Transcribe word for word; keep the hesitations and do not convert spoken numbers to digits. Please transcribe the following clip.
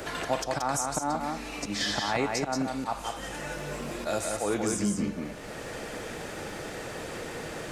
Podcaster, die scheitern ab äh, Folge sieben.